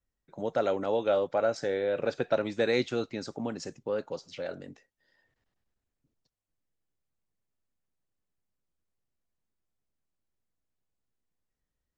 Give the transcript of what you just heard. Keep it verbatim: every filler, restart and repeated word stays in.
como tal a un abogado para hacer respetar mis derechos, pienso como en ese tipo de cosas realmente.